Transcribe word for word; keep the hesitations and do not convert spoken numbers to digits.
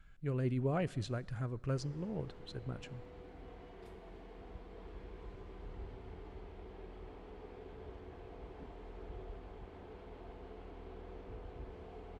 Your lady wife is like to have a pleasant lord, said Matcham.